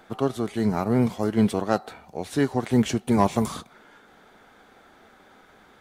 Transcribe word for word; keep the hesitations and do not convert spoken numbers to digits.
Бодвор зүйлийн арван хоёрын зургаад улсын их хурлын гишүүдийн олонх